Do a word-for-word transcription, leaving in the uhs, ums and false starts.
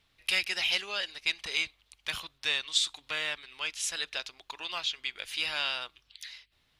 كده كده حلوة انك انت ايه، تاخد نص كوباية من مية السلق بتاعة المكرونة عشان بيبقى فيها